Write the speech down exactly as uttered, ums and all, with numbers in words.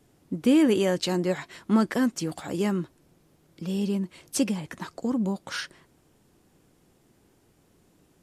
Дели елчандыр макант юқаям. Лерин тигайкнах курбокш.